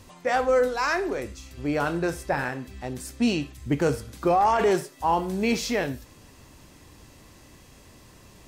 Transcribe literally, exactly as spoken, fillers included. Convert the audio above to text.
whatever language we understand and speak, because God is omniscient.